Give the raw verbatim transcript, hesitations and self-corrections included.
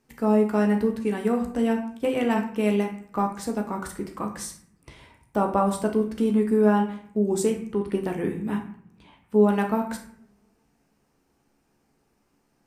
Pitkäaikainen tutkinnanjohtaja jäi eläkkeelle kaksisataakaksikymmentäkaksi. Tapausta tutkii nykyään uusi tutkintaryhmä. Vuonna